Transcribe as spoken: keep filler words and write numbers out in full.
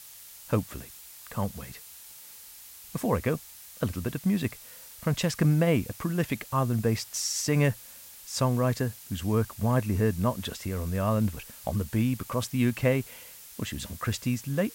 Hopefully. Can't wait. Before I go, a little bit of music. Francesca May, a prolific Ireland-based singer, songwriter, whose work widely heard not just here on the island, but on the Beeb across the U K. Well, she was on Christie's late